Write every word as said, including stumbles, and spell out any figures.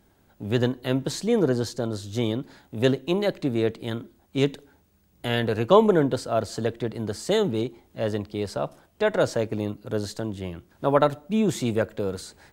with an ampicillin resistance gene will inactivate in it, and recombinants are selected in the same way as in case of tetracycline resistant gene. Now, what are P U C vectors?